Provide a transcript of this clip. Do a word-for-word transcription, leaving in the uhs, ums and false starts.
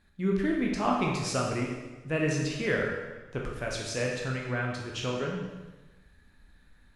You appear to be talking to somebody that isn't here, the professor said, turning round to the children.